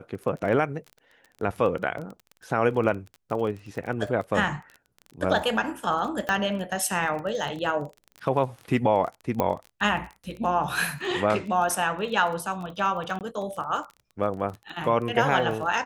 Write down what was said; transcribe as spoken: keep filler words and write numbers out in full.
cái phở tái lăn ấy, là phở đã xào lên một lần xong rồi thì sẽ ăn với cả phở. À, tức là Vâng. cái bánh phở người ta đem người ta xào với lại dầu. Không không, thịt bò ạ, thịt bò ạ. À, thịt bò. Vâng, Thịt bò xào với dầu xong rồi cho vào trong cái tô phở. vâng vâng. À, Còn cái cái đó gọi là hàng phở áp